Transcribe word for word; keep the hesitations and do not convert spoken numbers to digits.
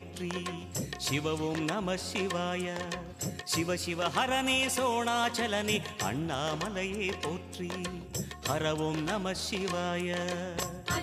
ಶಿವ ಓಂ ನಮಃ ಶಿವಾಯ ಶಿವ ಶಿವ ಹರನೇ ಸೋಣಾಚಲನೆ ಅಣ್ಣಾಮಲಯೇ ಪೋತ್ರಿ ಹರ ಓಂ ನಮಃ ಶಿವಾಯ.